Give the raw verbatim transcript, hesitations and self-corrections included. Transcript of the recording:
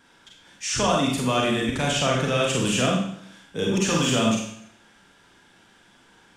Şu an itibariyle birkaç şarkı daha çalacağım. Bu çalacağım